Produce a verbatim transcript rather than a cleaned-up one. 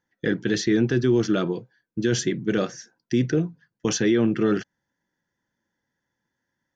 El presidente yugoslavo Josip Broz Tito poseía un rol